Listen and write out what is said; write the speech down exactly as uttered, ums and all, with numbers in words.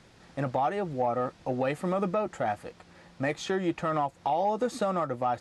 in a body of water away from other boat traffic. Make sure you turn off all other sonar devices